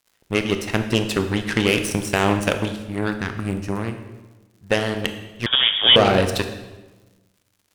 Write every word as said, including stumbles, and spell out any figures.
maybe attempting to recreate some sounds that we hear that we enjoy, then you're surprised to